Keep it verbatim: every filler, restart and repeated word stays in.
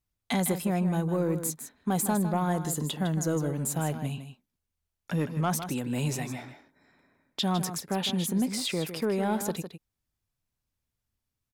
As if hearing my words, my son writhes and turns over inside me. It must be amazing. John's expression is a mixture of curiosity